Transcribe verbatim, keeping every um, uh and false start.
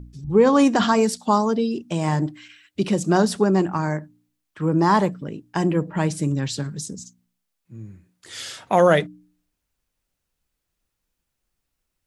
really the highest quality, and because most women are dramatically underpricing their services. Mm. All right.